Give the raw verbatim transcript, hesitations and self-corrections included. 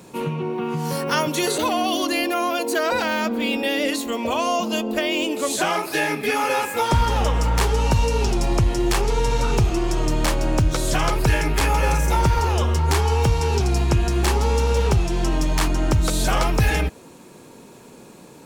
I'm just holding on to happiness from all the pain. From something beautiful.